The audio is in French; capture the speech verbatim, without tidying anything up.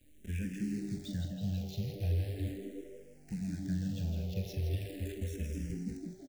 J'accueillais Pierre Pinati à Lille pendant la période durant laquelle cette ville fut française.